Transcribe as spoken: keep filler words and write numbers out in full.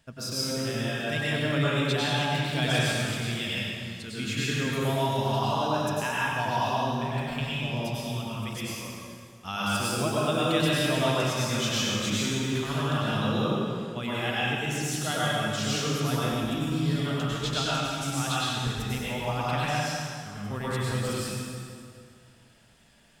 episode. And thank you everybody in chat. Thank you guys so much for being in. So be sure to go follow Valhalla. It's at Valhalla Paintball Team on Facebook. Uh, so what other guests would y'all like to see on the show? Be sure to comment down below. While you're at it, hit subscribe button. Show us like what you do here on twitch dot t v slash Paintball Podcast. Recordings are posted.